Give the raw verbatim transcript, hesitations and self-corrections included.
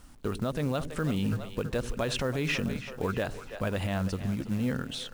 There was nothing left for me but death by starvation or death by the hands of the mutineers.